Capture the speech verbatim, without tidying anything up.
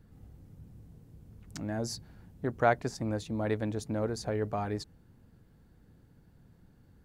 And as you're practicing this, you might even just notice how your body's